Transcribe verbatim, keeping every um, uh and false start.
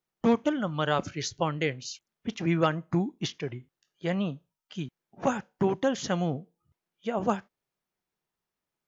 total number of respondents which we want to study, यानी कि वह टोटल समूह या वह